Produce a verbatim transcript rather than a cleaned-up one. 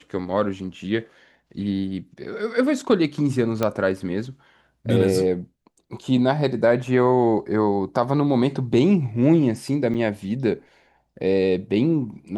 que eu moro hoje em dia. E eu, eu vou escolher quinze anos atrás mesmo. Beleza. É, que na realidade eu, eu tava num momento bem ruim, assim, da minha vida. É, bem.